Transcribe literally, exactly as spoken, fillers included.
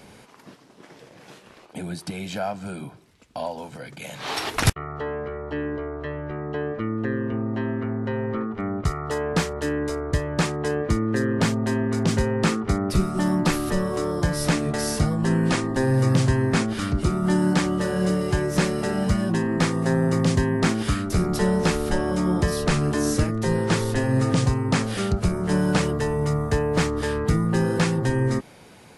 It was deja vu all over again.